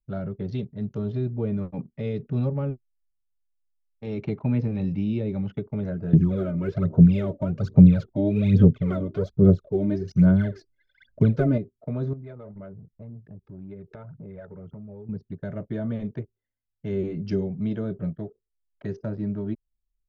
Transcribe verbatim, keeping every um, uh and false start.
Claro que sí. Entonces, bueno, eh, tú normal, eh, ¿qué comes en el día? Digamos, ¿qué comes al desayuno, al almuerzo, a la comida? ¿O cuántas comidas comes? ¿O qué más otras cosas comes? ¿Snacks? Cuéntame, ¿cómo es un día normal en, en tu dieta? Eh, a grosso modo, me explicas rápidamente. Eh, yo miro de pronto qué está haciendo bien.